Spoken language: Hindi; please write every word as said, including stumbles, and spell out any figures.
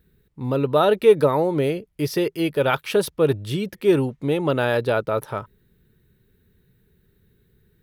मलबार के गाँवों में इसे एक राक्षस पर जीत के रूप में मनाया जाता था।